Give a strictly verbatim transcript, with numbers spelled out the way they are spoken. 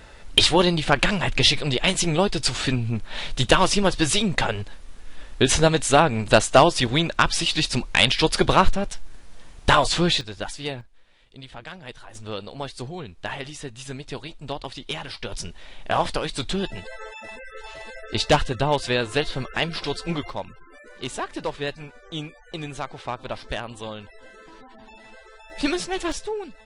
Ich wurde in die Vergangenheit geschickt, um die einzigen Leute zu finden, die Daos jemals besiegen können. Willst du damit sagen, dass Daos die Ruinen absichtlich zum Einsturz gebracht hat? Daos fürchtete, dass wir in die Vergangenheit reisen würden, um euch zu holen. Daher ließ er diese Meteoriten dort auf die Erde stürzen. Er hoffte, euch zu töten. Ich dachte, Daos wäre selbst beim Einsturz umgekommen. Ich sagte doch, wir hätten ihn in den Sarkophag wieder sperren sollen. Wir müssen etwas tun.